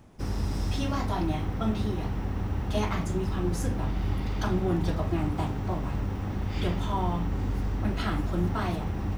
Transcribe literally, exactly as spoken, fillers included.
พี่ว่าตอนเนี้ยบางทีอ่ะแกอาจจะมีความรู้สึกแบบกังวลเกี่ยวกับงานแต่งป่ะวะเดี๋ยวพอมันผ่านพ้นไปอ่ะ